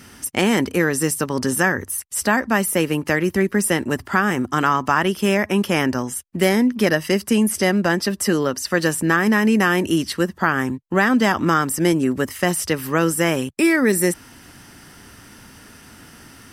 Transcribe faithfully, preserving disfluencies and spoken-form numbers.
and irresistible desserts. Start by saving thirty-three percent with Prime on all body care and candles. Then get a fifteen-stem bunch of tulips for just nine ninety-nine each with Prime. Round out Mom's menu with festive rosé, irresistible